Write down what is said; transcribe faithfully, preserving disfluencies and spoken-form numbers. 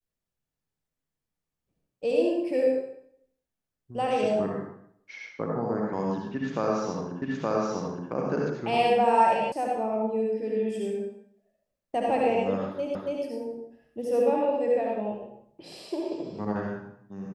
et que Je suis pas, l'arrière. je suis pas convaincu. On dit pile face, on dit pile face, on dit pas tête que. Eh bah, ça va mieux que le jeu. T'as pas gagné, Ouais. c'est tout. Ne sois pas mauvais perdant. Ouais. Mm.